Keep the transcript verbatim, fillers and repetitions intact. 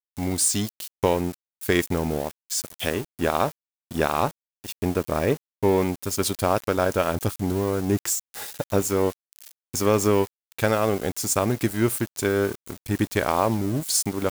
Musik von Faith No More. Ich so, okay, ja, ja, ich bin dabei. Und das Resultat war leider einfach nur nix. Also es war so, keine Ahnung, ein zusammengewürfelte P B T A-Moves, null acht